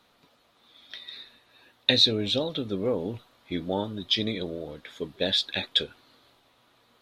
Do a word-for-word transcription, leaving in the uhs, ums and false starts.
As a result of the role, he won the Genie Award for Best Actor.